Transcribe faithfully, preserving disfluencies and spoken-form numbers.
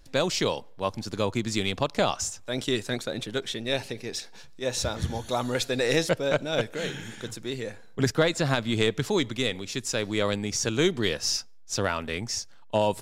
Belshaw, welcome to the Goalkeepers Union podcast. Thank you. Thanks for that introduction. Yeah, I think it's, yeah, sounds more glamorous than it is, but no, great. Good to be here. Well, it's great to have you here. Before we begin, we should say we are in the salubrious surroundings of